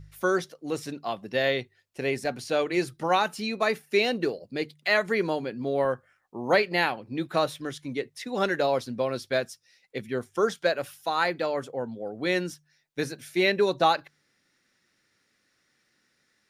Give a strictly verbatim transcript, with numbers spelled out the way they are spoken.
first listen of the day. Today's episode is brought to you by FanDuel. Make every moment more. Right now, new customers can get two hundred dollars in bonus bets if your first bet of five dollars or more wins. Visit FanDuel dot com.